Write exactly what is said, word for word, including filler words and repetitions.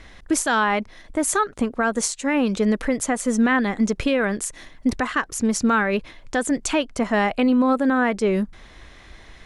Besides, there's something rather strange in the princess's manner and appearance, and perhaps Miss Murray doesn't take to her any more than I do."